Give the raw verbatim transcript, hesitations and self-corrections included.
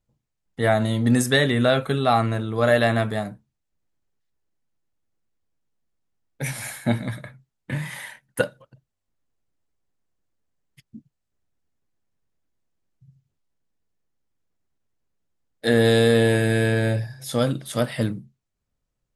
يعني بالنسبة لي لا يقل عن الورق العنب يعني. ط- آه، سؤال سؤال حلو.